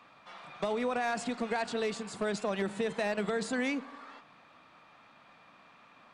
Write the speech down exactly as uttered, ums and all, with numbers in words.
But we want to ask you congratulations first on your fifth anniversary.